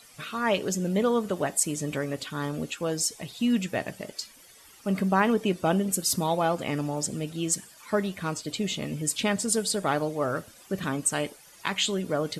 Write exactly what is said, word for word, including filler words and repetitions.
high, it was in the middle of the wet season during the time, which was a huge benefit. When combined with the abundance of small wild animals and McGee's hardy constitution, his chances of survival were, with hindsight, actually relatively